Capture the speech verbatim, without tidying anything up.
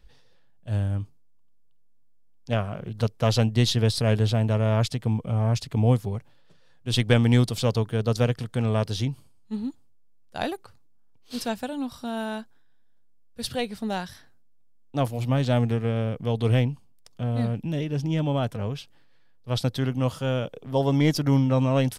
Uh, ja, dat, daar zijn deze wedstrijden zijn daar uh, hartstikke, uh, hartstikke mooi voor. Dus ik ben benieuwd of ze dat ook uh, daadwerkelijk kunnen laten zien. Mm-hmm. Duidelijk. Moeten wij verder nog uh, bespreken vandaag? Nou, volgens mij zijn we er uh, wel doorheen. Uh, ja. Nee, dat is niet helemaal waar trouwens. Er was natuurlijk nog uh, wel wat meer te doen dan alleen het